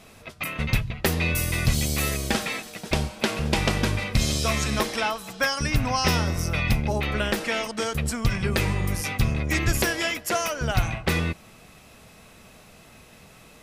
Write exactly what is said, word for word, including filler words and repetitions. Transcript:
Dans une enclave berlinoise, au plein cœur de Toulouse, une de ces vieilles tôles